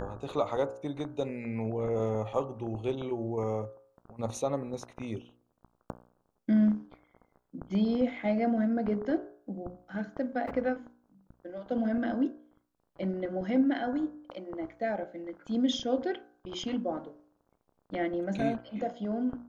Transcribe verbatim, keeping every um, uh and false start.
هتخلق حاجات كتير جدا، وحقد وغل و... ونفسنا من ناس كتير. امم دي حاجة مهمة جدا، وهختم بقى كده بنقطة مهمة قوي، ان مهم قوي انك تعرف ان التيم الشاطر بيشيل بعضه. يعني مثلا اكيد. انت في يوم